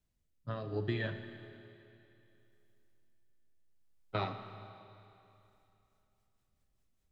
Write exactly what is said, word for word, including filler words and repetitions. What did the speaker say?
हाँ वो भी है। हाँ